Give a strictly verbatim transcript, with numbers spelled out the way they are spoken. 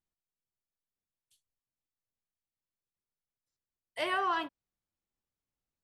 Eu